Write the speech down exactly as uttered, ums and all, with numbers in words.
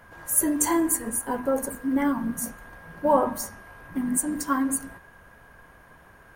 Sentences are built of nouns, verbs, and sometimes